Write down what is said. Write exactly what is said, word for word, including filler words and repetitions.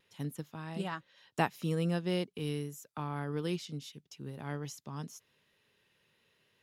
intensify. Yeah. That feeling of it is our relationship to it, our response